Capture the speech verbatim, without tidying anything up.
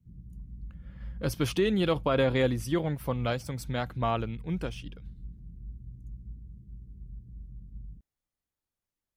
Es bestehen jedoch bei der Realisierung von Leistungsmerkmalen Unterschiede.